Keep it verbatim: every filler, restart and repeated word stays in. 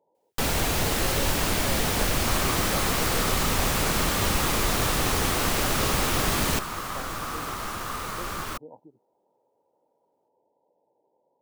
Auch